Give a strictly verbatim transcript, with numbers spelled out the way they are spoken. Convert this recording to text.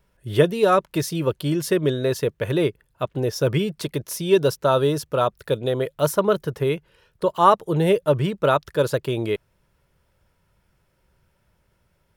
यदि आप किसी वकील से मिलने से पहले अपने सभी चिकित्सीय दस्तावेज़ प्राप्त करने में असमर्थ थे, तो आप उन्हें अभी प्राप्त कर सकेंगे।